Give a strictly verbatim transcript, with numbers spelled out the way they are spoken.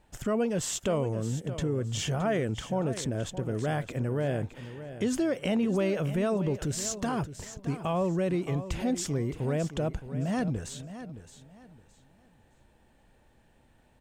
Throwing a stone into a giant hornet's nest of Iraq and Iran, is there any way available to stop the already intensely ramped up madness?